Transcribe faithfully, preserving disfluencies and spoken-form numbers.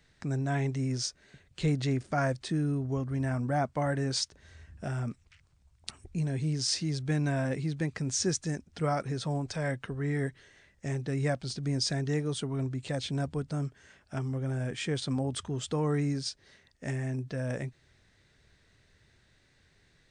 in the nineties, K J fifty-two, world-renowned rap artist. Um, you know, he's he's been uh, he's been consistent throughout his whole entire career, and uh, he happens to be in San Diego, so we're going to be catching up with him. Um, we're going to share some old school stories, and, uh, and